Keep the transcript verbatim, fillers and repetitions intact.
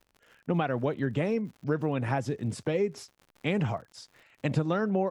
No matter what your game, Riverwind has it in spades and hearts. And to learn more